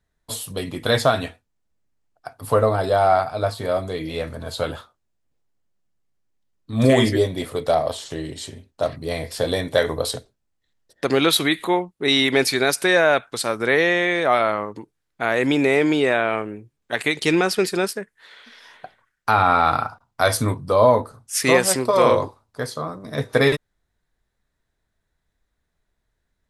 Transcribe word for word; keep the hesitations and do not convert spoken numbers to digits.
veintitrés años, fueron allá a la ciudad donde vivía en Venezuela. Sí, Muy sí. bien disfrutados, sí, sí, también excelente agrupación. También los ubico. Y mencionaste a, pues, a Dre, a, a Eminem y a... ¿A qué- quién más mencionaste? A, a Snoop Dogg, Sí, a todos Snoop Dogg. estos que son estrellas